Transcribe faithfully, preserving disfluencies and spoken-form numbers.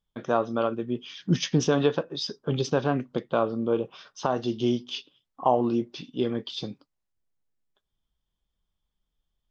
lazım herhalde. Bir üç bin sene önce öncesine falan gitmek lazım böyle sadece geyik avlayıp yemek için.